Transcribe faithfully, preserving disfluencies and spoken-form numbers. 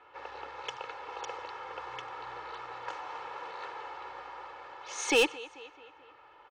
Sit